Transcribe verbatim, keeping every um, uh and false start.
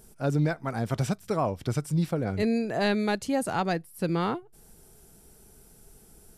Also merkt man einfach, das hat's drauf, das hat sie nie verlernt. In äh, Matthias Arbeitszimmer